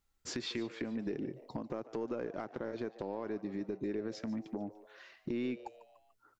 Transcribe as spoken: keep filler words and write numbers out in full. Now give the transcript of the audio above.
assistir o filme dele, contar toda a trajetória de vida dele, vai ser muito bom. E